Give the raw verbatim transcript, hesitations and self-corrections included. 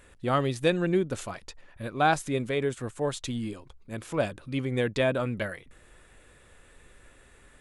The armies then renewed the fight, and at last the invaders were forced to yield, and fled, leaving their dead unburied.